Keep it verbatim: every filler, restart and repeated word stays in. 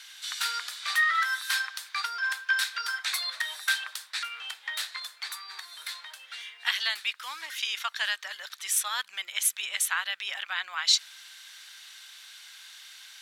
أهلا بكم في فقرة الاقتصاد من إس بي إس عربي أربعة وعشرين.